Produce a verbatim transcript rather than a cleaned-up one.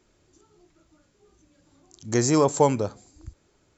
gazilla фонда